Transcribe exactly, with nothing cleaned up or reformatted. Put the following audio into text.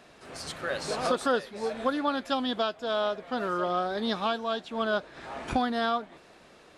This is Chris. So Chris, what do you want to tell me about uh, the printer? Uh, any highlights you want to point out?